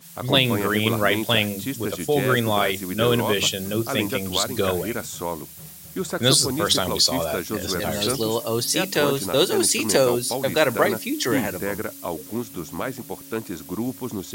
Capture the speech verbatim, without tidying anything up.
Playing green, right? Playing with a full green light, no inhibition, no thinking, just going. And this is the first time we saw that. Yes, and those little ositos, those ositos have got a bright future ahead of them.